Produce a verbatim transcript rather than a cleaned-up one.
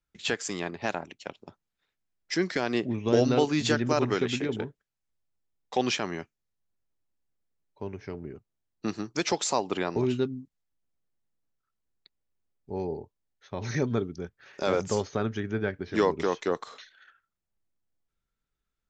Çıkacaksın yani her halükarda. Çünkü hani Uzaylılar dilimi bombalayacaklar böyle konuşabiliyor şehri. mu? Konuşamıyor. Konuşamıyor. Hı hı. Ve çok O saldırganlar. yüzden o saldırganlar bir de. Yani Evet. dostane bir şekilde Yok yaklaşamıyoruz. yok yok.